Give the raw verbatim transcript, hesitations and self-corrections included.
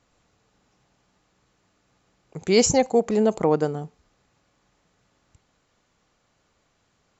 песня куплено продано